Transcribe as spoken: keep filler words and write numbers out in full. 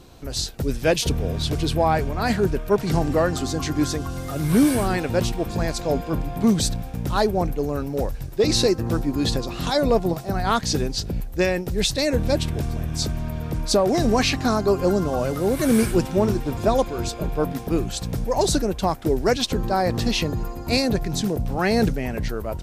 with vegetables, which is why when I heard that Burpee Home Gardens was introducing a new line of vegetable plants called Burpee Boost, I wanted to learn more. They say that Burpee Boost has a higher level of antioxidants than your standard vegetable plants. So we're in West Chicago, Illinois, where we're going to meet with one of the developers of Burpee Boost. We're also going to talk to a registered dietitian and a consumer brand manager about the